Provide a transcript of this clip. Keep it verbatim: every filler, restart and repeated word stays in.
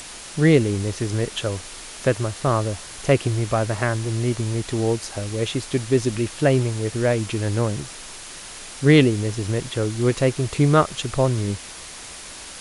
"Really, Missus Mitchell," said my father, taking me by the hand and leading me towards her, where she stood visibly flaming with rage and annoyance. "Really, Missus Mitchell, you are taking too much upon you."